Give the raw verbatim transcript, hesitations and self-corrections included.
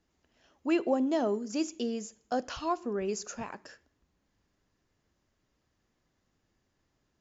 We all know this is a tough race track.